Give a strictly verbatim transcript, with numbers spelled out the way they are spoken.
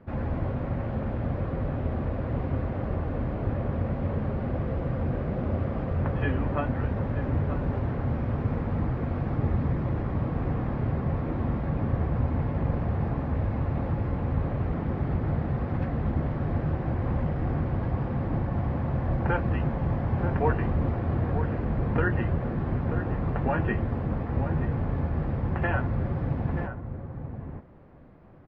fifty, forty, forty, thirty, thirty, twenty, twenty, ten.